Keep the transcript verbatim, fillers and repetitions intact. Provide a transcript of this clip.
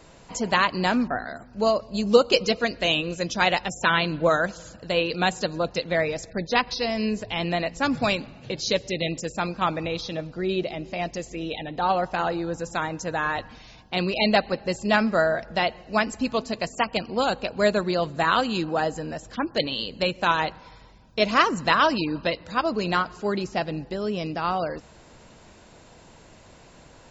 to that number? Well, you look at different things and try to assign worth. They must have looked at various projections, and then at some point it shifted into some combination of greed and fantasy, and a dollar value was assigned to that. And we end up with this number that once people took a second look at where the real value was in this company, they thought, it has value, but probably not forty-seven billion dollars.